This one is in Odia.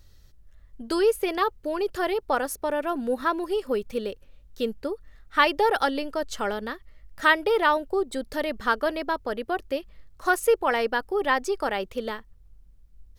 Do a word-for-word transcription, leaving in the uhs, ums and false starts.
ଦୁଇ ସେନା ପୁଣି ଥରେ ପରସ୍ପରର ମୁହାଁମୁହିଁ ହୋଇଥିଲେ, କିନ୍ତୁ ହାଇଦର୍ ଅଲ୍ଲୀଙ୍କ ଛଳନା, ଖାଣ୍ଡେ ରାଓଙ୍କୁ ଯୁଦ୍ଧରେ ଭାଗ ନେବା ପରିବର୍ତ୍ତେ ଖସି ପଳାଇବାକୁ ରାଜି କରାଇଥିଲା ।